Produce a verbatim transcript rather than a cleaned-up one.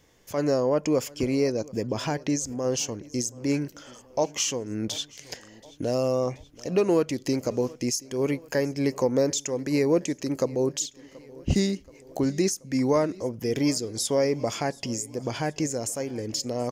fanya watu wafikirie that the Bahati's mansion is being auctioned. Now, I don't know what you think about this story. Kindly comment tuambie what you think about he. Could this be one of the reasons why Bahati's, the Bahati's are silent now?